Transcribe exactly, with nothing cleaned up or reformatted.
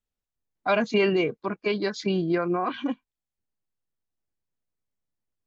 Ahora sí el de, ¿por qué yo sí y yo no?